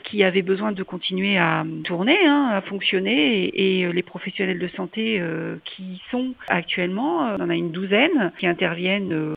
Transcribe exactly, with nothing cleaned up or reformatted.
qui avait besoin de continuer à tourner, hein, à fonctionner, et, et les professionnels de santé euh, qui y sont actuellement, on en a une douzaine qui interviennent euh,